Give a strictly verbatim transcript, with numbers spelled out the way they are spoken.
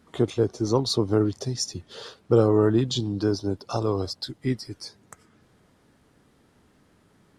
Cutlet is also very tasty, but our religion does not allow us to eat it.